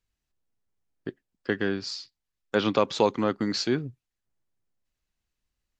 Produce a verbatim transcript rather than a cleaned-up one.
O que, que é que é isso? É juntar pessoal que não é conhecido?